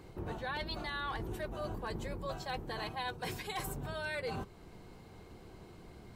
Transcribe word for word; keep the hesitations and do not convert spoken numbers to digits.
We're driving now. I've triple, quadruple checked that I have my passport and